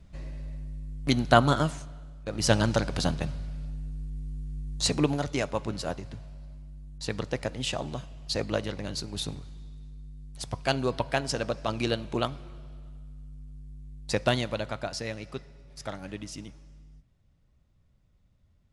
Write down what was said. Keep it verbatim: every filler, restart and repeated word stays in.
minta maaf, gak bisa ngantar ke pesantren. Saya belum mengerti apapun saat itu. Saya bertekad, insya Allah saya belajar dengan sungguh-sungguh. Sepekan dua pekan saya dapat panggilan pulang. Saya tanya pada kakak saya yang ikut, sekarang ada di sini.